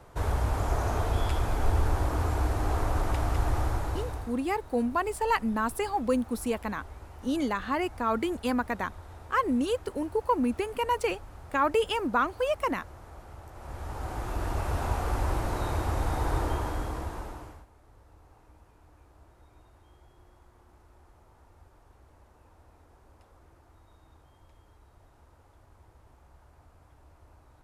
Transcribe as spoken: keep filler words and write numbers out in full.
ᱤᱧ courier company ᱥᱟᱞᱟᱜ ᱱᱟᱥᱮ ᱦᱚᱸ ᱵᱟᱹᱧ ᱠᱩᱥᱤ ᱟᱠᱟᱱᱟ ᱾ ᱤᱧ ᱞᱟᱦᱟᱨᱮ ᱠᱟᱹᱣᱰᱤᱧ ᱮᱢ ᱟᱠᱟᱫᱟ ᱟᱨ ᱱᱤᱛ ᱩᱱᱠᱩ ᱠᱚ ᱢᱤᱛᱟᱹᱧ ᱠᱟᱱᱟ ᱡᱮ ᱠᱟᱹᱣᱰᱤ ᱮᱢ ᱵᱟᱝ ᱦᱩᱭ ᱟᱠᱟᱱᱟ ᱾